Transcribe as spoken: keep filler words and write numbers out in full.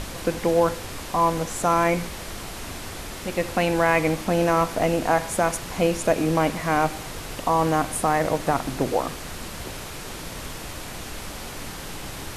the door on the side. Take a clean rag and clean off any excess paste that you might have on that side of that door.